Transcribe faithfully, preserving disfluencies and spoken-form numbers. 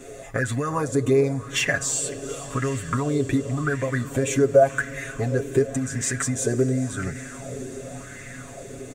as well as the game chess for those brilliant people. Remember Bobby Fischer back in the fifties and sixties, seventies? Or